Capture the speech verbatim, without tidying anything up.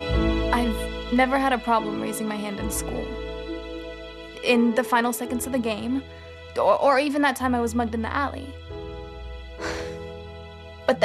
I've never had a problem raising my hand in school. In the final seconds of the game, or, or even that time I was mugged in the alley.